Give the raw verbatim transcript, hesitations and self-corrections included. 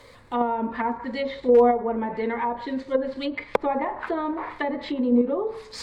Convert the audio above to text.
um, pasta dish for one of my dinner options for this week. So I got some fettuccine noodles.